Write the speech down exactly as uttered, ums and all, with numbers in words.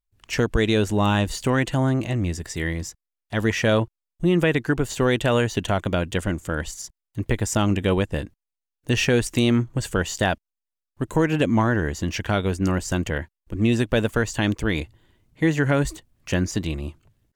Chirp Radio's live storytelling and music series. Every show, we invite a group of storytellers to talk about different firsts and pick a song to go with it. This show's theme was First Step, recorded at Martyrs in Chicago's North Center, with music by the First Time Three. Here's your host, Jen Sedini.